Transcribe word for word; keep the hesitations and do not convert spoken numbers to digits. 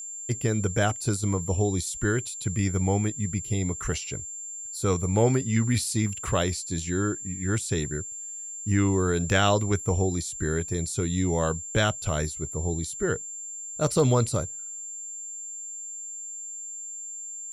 the baptism of the Holy Spirit to be the moment you became a Christian. So the moment you received Christ as your, your Savior, you were endowed with the Holy Spirit, and so you are baptized with the Holy Spirit. That's on one side.